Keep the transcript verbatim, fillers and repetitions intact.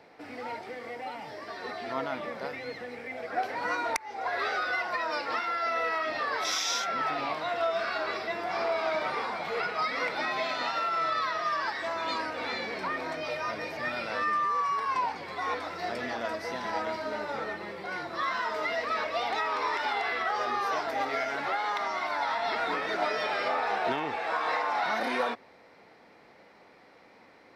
No analita.